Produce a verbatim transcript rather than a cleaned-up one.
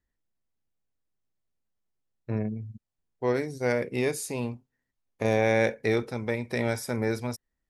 Hum. Pois é, e assim, é, eu também tenho essa mesma